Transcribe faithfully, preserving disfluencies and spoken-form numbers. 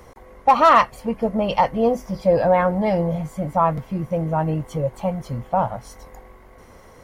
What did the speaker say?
Perhaps we could meet at the Institute around noon, since I have a few things I need to attend to first.